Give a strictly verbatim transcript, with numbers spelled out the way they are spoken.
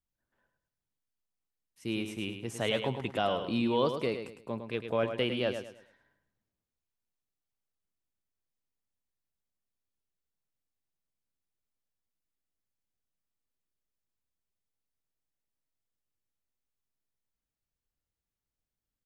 Sí, sí, estaría complicado. ¿Y vos qué, con qué, cuál te irías?